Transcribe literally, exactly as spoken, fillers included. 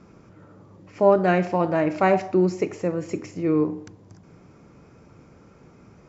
four nine four nine five two six seven six zero